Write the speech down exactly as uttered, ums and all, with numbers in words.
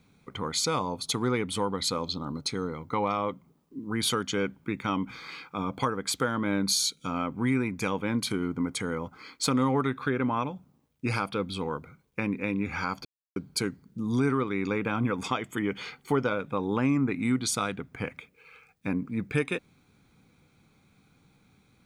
to ourselves to really absorb ourselves in our material. Go out, research it, become uh, part of experiments, uh, really delve into the material. So in order to create a model, you have to absorb, and, and you have to, to literally lay down your life for you for the, the lane that you decide to pick. And you pick it,